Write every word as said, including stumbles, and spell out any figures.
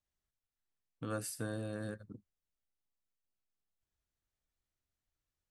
بس آه،